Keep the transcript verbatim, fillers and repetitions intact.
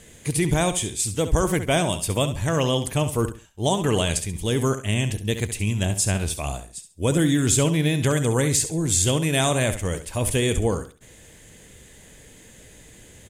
Nicotine pouches, the perfect balance of unparalleled comfort, longer-lasting flavor, and nicotine that satisfies. Whether you're zoning in during the race or zoning out after a tough day at work,